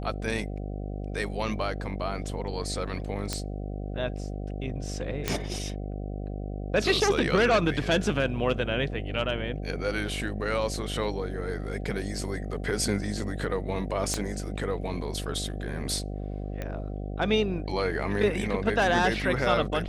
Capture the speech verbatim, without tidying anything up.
I think they won by a combined total of seven points. That's insane. That just so shows like, the grit on the defensive end more than anything, you know what I mean? Yeah, that is true, but it also showed like yo, they could have easily, the Pistons easily could have won, Boston easily could have won those first two games. Yeah, I mean, like I mean, you, you know, put they, that they asterisk on a bunch